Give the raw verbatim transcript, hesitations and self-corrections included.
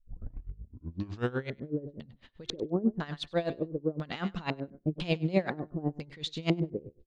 Very religion, which at one time spread over the Roman Empire and came near outclassing Christianity.